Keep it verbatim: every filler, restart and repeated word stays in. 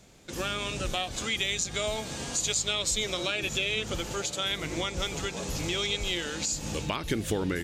The ground about three days ago. It's just now seeing the light of day for the first time in one hundred million years. The Bakken Formation.